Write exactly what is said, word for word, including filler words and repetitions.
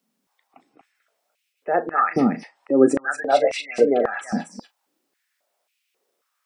That night, there was another chance.